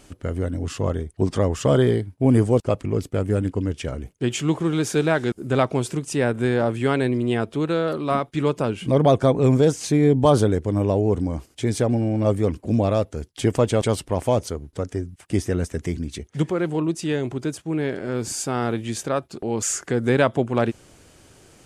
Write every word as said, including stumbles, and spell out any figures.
pe avioane ușoare, ultra-ușoare, unii vor ca piloți pe avioane comerciale. Deci lucrurile se leagă de la construcția de avioane în miniatură la pilotaj. Normal că înveți bazele până la urmă. Ce înseamnă un avion, cum arată, ce face acea suprafață, toate chestiile astea tehnice. După Revoluție, îmi puteți spune, s-a înregistrat o scădere a popularității